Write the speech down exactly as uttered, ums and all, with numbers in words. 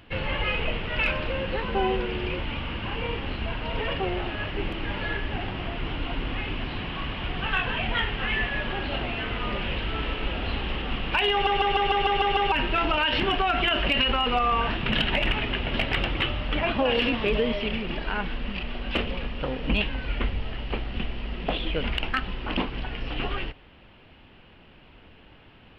はい、おももももももも、どうぞ足元を気をつけてどうぞ。はい。好，你背得行啊？走呢，行啊。